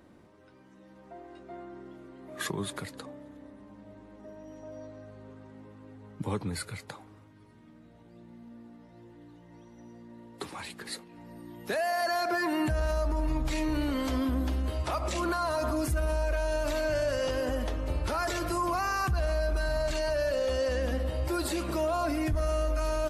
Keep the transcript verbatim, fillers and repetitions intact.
रोज करता हूं, बहुत मिस करता हूं तुम्हारी कसम। तेरे बिन नामुमकिन अपना गुजारा है, हर दुआ में मैंने तुझको ही मांगा